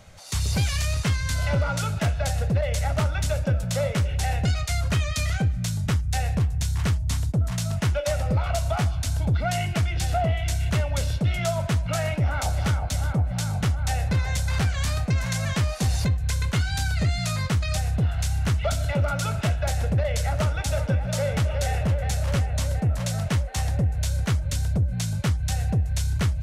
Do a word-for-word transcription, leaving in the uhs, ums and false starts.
As I looked at that today, as I looked at that today, and, and that there's a lot of us who claim to be saved, and we're still playing house. And, but as I looked at that today, as I looked at that today,